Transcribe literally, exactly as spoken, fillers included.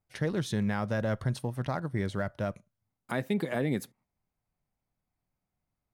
trailer soon now that uh, Principal Photography is wrapped up. I think I think it's